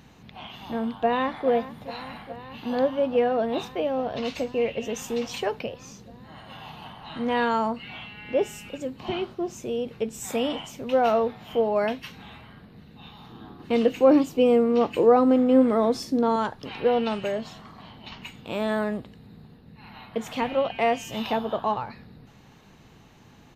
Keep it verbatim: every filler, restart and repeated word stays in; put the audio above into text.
And I'm back with another video, and this video in particular is a seed showcase. Now, this is a pretty cool seed. It's Saints Row four, and the four has to be in Roman numerals, not real numbers. And it's capital S and capital R.